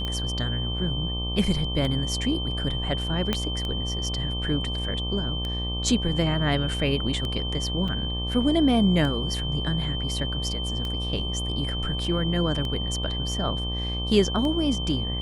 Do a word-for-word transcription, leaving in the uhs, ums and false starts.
this was done in a room. If it had been in the street, we could have had five or six witnesses to have proved the first blow. Cheaper than I am afraid we shall get this one. For when a man knows, from the unhappy circumstances of the case, that you can procure no other witness but himself, he is always dear